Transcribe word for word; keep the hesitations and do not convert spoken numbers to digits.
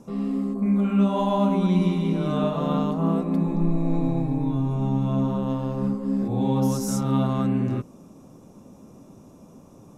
Gloria tua, Hosanna.